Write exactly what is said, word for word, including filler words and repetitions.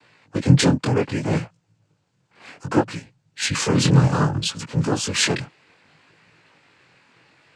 We can jump directly there. The cookie, she froze in my arms with a convulsive shudder.